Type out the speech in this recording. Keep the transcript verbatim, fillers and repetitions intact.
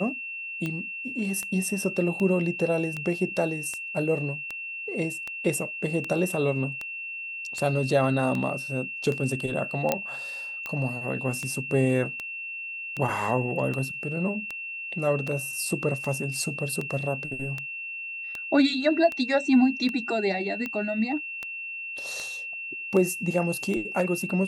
¿no? Y, y es, y es eso, te lo juro, literal, es vegetales al horno. Es eso, vegetales al horno. O sea, no lleva nada más. O sea, yo pensé que era como, como algo así súper wow o algo así, pero no. La verdad es súper fácil, súper, súper rápido. Oye, ¿y un platillo así muy típico de allá de Colombia? Pues digamos que algo así como